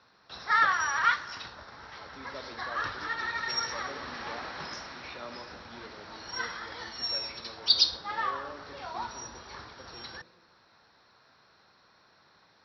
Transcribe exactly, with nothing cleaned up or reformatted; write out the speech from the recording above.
attività mentale positiva, riusciamo a capire veramente la critica è una cosa molto difficile, molto paziente.